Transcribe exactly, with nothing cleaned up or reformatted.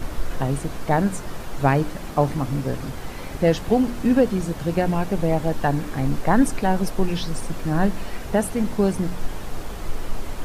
Kreise ganz weit aufmachen würden. Der Sprung über diese Triggermarke wäre dann ein ganz klares bullisches Signal, das den Kursen